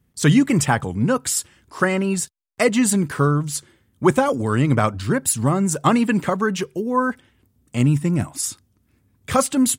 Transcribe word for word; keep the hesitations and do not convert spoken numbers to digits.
so you can tackle nooks, crannies, edges, and curves without worrying about drips, runs, uneven coverage, or anything else. Custom